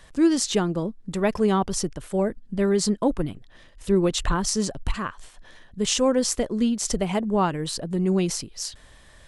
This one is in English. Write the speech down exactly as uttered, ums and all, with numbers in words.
Through this jungle, directly opposite the fort, there is an opening, through which passes a path, the shortest that leads to the headwaters of the Nueces.